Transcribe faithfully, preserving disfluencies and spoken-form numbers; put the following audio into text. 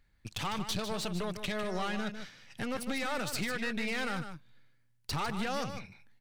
Tom Tillis of North Carolina, and let's be honest, here in Indiana, Todd Young